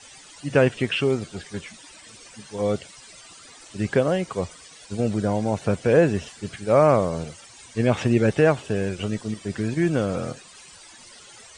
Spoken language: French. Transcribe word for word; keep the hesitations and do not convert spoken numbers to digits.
Si t'arrive quelque chose, parce que tu, tu vois, tu fais des conneries, quoi. Mais bon, au bout d'un moment, ça pèse, et si t'es plus là, euh, les mères célibataires, c'est, j'en ai connu quelques-unes, euh,